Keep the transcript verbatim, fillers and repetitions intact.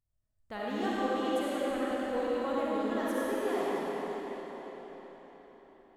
தனியா பொன்னியின் செல்வன் படத்துக்கு போயிட்டு வான்னு உங்களை சொல்லிட்டாரு.